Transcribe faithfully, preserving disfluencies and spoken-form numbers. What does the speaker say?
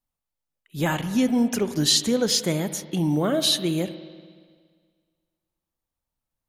Hja rieden troch de stille stêd yn moarnssfear.